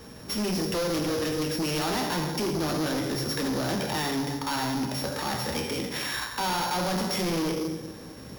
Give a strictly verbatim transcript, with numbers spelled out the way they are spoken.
News of Dawn into a bit of mixed media on it. I did not know that this was going to work, and I'm surprised that it did. Uh, I wanted to